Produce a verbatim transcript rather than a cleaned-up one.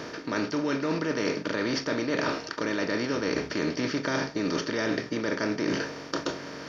Mantuvo el nombre de Revista Minera, con el añadido de Científica, Industrial y Mercantil.